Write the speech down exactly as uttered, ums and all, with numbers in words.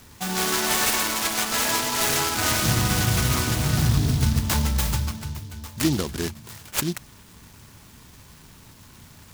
Dzień dobry.